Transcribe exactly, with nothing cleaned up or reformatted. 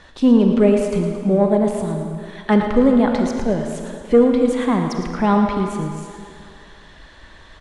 King embraced him more than a son, and pulling out his purse, filled his hands with crown pieces.